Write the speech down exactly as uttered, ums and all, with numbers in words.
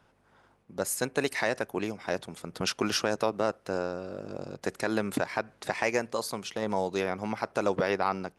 بس انت ليك حياتك وليهم حياتهم، فانت مش كل شوية تقعد بقى ت- تتكلم في حد في حاجة انت اصلا مش لاقي مواضيع. يعني هم حتى لو بعيد عنك